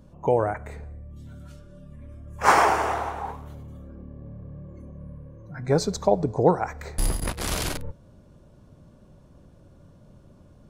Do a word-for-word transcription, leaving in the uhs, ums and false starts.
Gorak. I guess it's called the Gorak.